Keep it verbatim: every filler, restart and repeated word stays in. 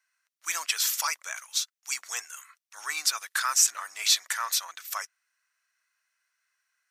We don't just fight battles, we win them. Marines are the constant our nation counts on to fight